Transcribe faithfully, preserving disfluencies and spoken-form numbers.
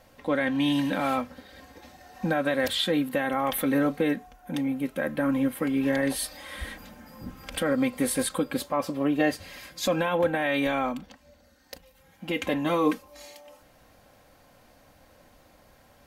What I mean, uh, now that I've shaved that off a little bit, let me get that down here for you guys. Try to make this as quick as possible for you guys. So now when I um, get the note,